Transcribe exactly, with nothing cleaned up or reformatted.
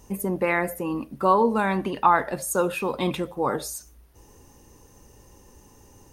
It's embarrassing. Go learn the art of social intercourse.